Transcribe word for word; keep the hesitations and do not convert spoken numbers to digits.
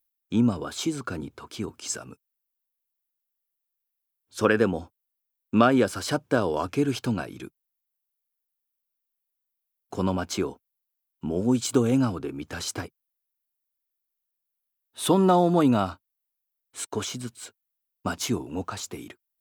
今は静かに時を刻む。それでも毎朝シャッターを開ける人がいる。この街をもう一度笑顔で満たしたい。そんな思いが少しずつ街を動かしている。